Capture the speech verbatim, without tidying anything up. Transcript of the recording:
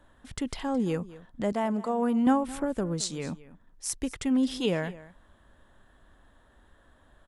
to tell you that I am going no further with you. Speak to me here.